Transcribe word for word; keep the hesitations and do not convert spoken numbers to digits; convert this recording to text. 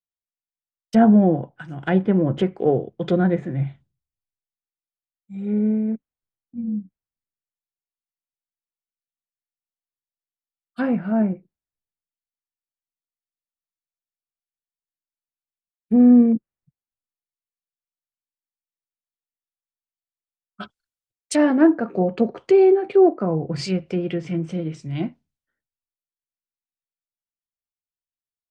じゃあ、もう、あの、相手も結構大人ですね。へえ。うん。はいはい。うーん。あ、じゃあ、なんかこう、特定の教科を教えている先生ですね。